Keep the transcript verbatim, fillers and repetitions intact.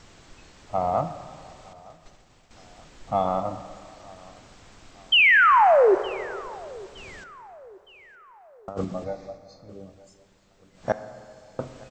हाँ हाँ मगरमच्छ